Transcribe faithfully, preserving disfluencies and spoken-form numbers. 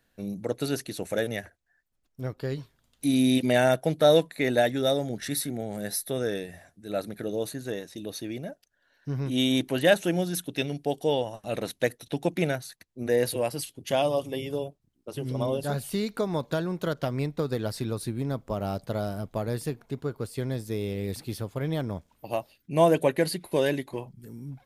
mm, brotes de esquizofrenia. Ok. Y me ha contado que le ha ayudado muchísimo esto de, de las microdosis de psilocibina. Ujú. Y pues ya estuvimos discutiendo un poco al respecto. ¿Tú qué opinas de eso? ¿Has escuchado, has leído, has informado Mm, de eso? Así como tal, un tratamiento de la psilocibina para, tra- para ese tipo de cuestiones de esquizofrenia, no. Ajá. No, de cualquier psicodélico.